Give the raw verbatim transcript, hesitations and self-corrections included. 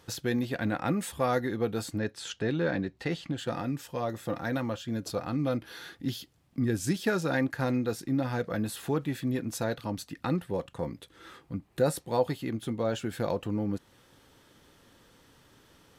dass wenn ich eine Anfrage über das Netz stelle, eine technische Anfrage von einer Maschine zur anderen, ich mir sicher sein kann, dass innerhalb eines vordefinierten Zeitraums die Antwort kommt. Und das brauche ich eben zum Beispiel für autonome